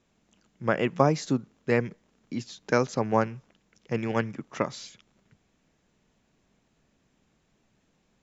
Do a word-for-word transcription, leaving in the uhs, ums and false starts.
my advice to them is tell someone anyone you trust